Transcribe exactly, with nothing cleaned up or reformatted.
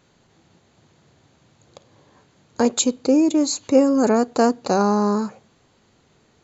а четыре спел ратата